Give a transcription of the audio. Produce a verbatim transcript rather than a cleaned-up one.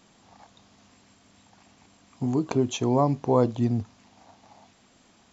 выключи лампу один